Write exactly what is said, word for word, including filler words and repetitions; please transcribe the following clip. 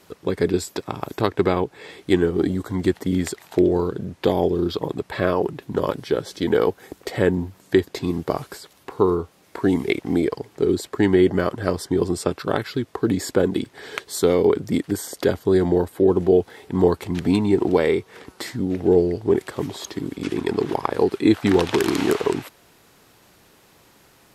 like I just uh, talked about, you know, you can get these for dollars on the pound, not just, you know, ten, fifteen bucks per pre-made meal. Those pre-made Mountain House meals and such are actually pretty spendy. So the, this is definitely a more affordable and more convenient way to roll when it comes to eating in the wild if you are bringing your own.